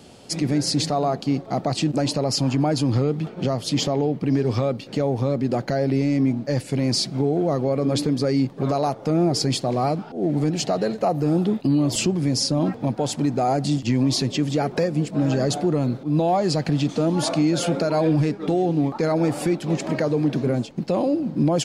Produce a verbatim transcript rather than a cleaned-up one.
que vem se instalar aqui a partir da instalação de mais um hub. Já se instalou o primeiro hub, que é o hub da K L M Air France Go. Agora nós temos aí o da Latam a ser instalado. O governo do estado está dando uma subvenção, uma possibilidade de um incentivo de até vinte milhões de reais por ano. Nós acreditamos que isso terá um retorno, terá um efeito multiplicador muito grande. Então, nós